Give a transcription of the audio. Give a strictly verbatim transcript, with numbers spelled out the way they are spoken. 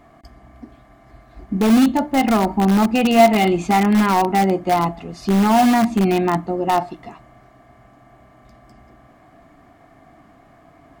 Benito Perojo no quería realizar una obra de teatro, sino una cinematográfica.